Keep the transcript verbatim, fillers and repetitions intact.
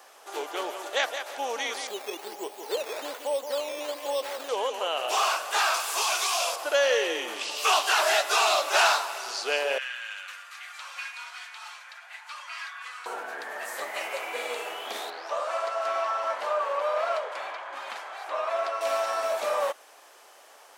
Fogão, é por isso que eu digo, esse fogão me emociona. Bota fogo! Três. Volta Redonda! Zero.